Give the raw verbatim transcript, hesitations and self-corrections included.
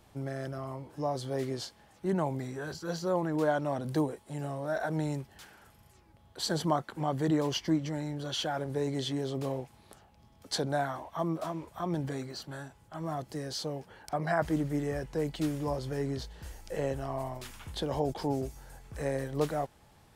Man, um, Las Vegas, you know me. That's, that's the only way I know how to do it. You know, I, I mean, since my my video Street Dreams I shot in Vegas years ago to now, I'm I'm I'm in Vegas, man. I'm out there, so I'm happy to be there. Thank you, Las Vegas, and um, to the whole crew. And look out.